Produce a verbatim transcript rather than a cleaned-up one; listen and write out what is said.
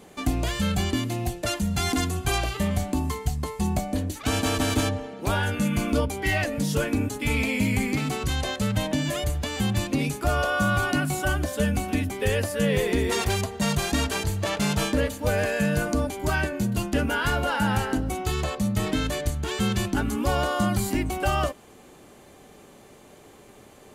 Cuando pienso en ti, mi corazón se entristece. Recuerdo cuánto te amaba, amorcito.